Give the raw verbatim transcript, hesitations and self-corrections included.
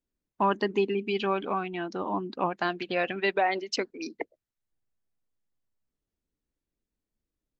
Orada deli bir rol oynuyordu. Onu oradan biliyorum ve bence çok iyiydi.